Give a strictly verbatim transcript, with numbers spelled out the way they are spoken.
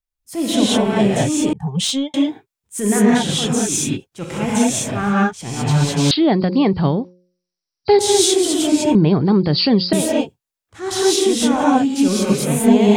最受欢迎的写童诗。自那时候起，就开启了他想要成为诗人的念头。但是事情并没有那么的顺遂。他是直到一九九三年